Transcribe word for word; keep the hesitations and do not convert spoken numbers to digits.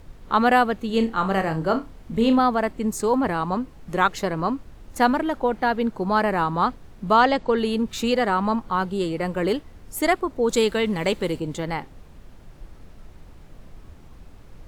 அமராவதியின் அமரரங்கம், பீமாவரத்தின் சோமராமம், திராட்சரமம், சமர்லகோட்டாவின் குமாரராமா, பாலகொல்லியின் க்ஷீரராமம் ஆகிய இடங்களில் சிறப்பு பூஜைகள் நடைபெறுகின்றன.